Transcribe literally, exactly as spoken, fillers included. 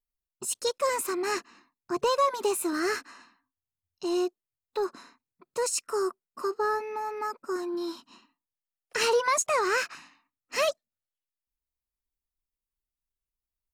指揮官様、お手紙ですわ。えー、っと、確か、カバンの中に。ありましたわ。はい。